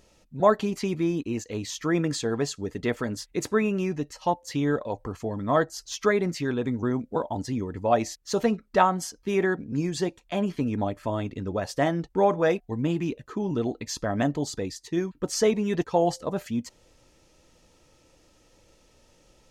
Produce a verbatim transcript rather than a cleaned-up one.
Marquee T V is a streaming service with a difference. It's bringing you the top tier of performing arts straight into your living room or onto your device. So think dance, theatre, music, anything you might find in the West End, Broadway, or maybe a cool little experimental space too, but saving you the cost of a few t-